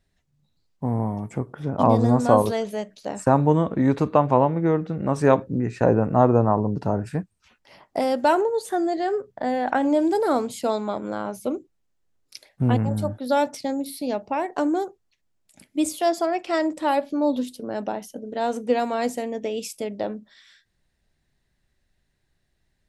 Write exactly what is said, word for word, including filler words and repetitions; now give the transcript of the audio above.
Oo, çok güzel. Ağzına İnanılmaz sağlık. lezzetli. Sen bunu YouTube'dan falan mı gördün? Nasıl yap bir şeyden? Nereden aldın bu tarifi? Ee, ben bunu sanırım e, annemden almış olmam lazım. Annem Hmm. çok güzel tiramisu yapar ama bir süre sonra kendi tarifimi oluşturmaya başladım. Biraz gramajlarını değiştirdim.